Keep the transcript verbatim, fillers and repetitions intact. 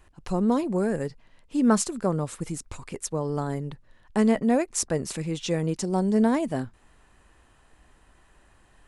Upon my word, he must have gone off with his pockets well lined, and at no expense for his journey to London either.